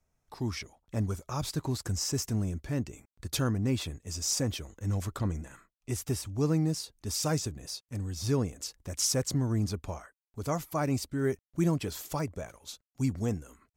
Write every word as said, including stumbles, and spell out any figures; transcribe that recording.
crucial. And with obstacles consistently impending, determination is essential in overcoming them. It's this willingness, decisiveness, and resilience that sets Marines apart. With our fighting spirit, we don't just fight battles, we win them.